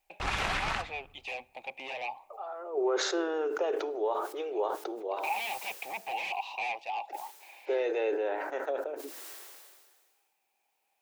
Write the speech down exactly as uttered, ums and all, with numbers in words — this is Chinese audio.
那时候已经本科毕业了？呃，我是在读博，英国读博。哦，在读博，好家伙！对对对。